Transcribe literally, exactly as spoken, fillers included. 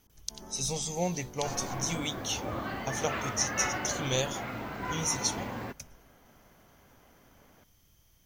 Ce sont souvent des plantes dioïques, à fleurs petites, trimères, unisexuelles.